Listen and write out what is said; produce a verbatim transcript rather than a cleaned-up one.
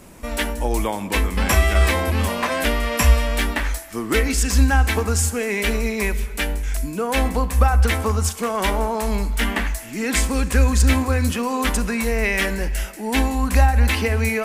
Hold on, brother man, you gotta hold on. The race is not for the swift, no, but battle for the strong. It's for those who endure to the end. Ooh, gotta carry on.